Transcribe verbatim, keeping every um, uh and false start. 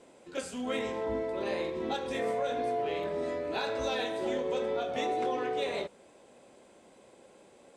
Cause we play a different way, not like you but a bit more gay.